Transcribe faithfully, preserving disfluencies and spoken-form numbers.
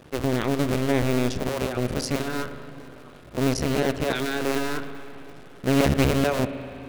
ونعوذ بالله من شرور أنفسنا ومن سيئات أعمالنا. من يهده الله